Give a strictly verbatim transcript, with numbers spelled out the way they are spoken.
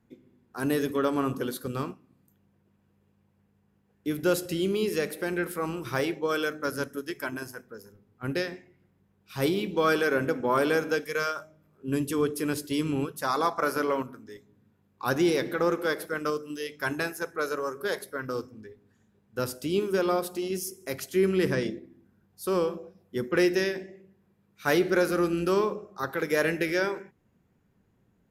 అనేది కూడా మనం తెలుసుకుందాం. If the steam is expanded from high boiler pressure to the condenser pressure, అంటే హై బాయిలర్ అంటే బాయిలర్ దగ్గర నుంచి వచ్చిన స్టీము చాలా ప్రెజర్లో ఉంటుంది, అది ఎక్కడి వరకు ఎక్స్పాండ్ అవుతుంది, కండెన్సర్ ప్రెజర్ వరకు ఎక్స్పాండ్ అవుతుంది. The steam velocity is extremely high. So ఎప్పుడైతే హై ప్రెజర్ ఉందో అక్కడ గ్యారంటీగా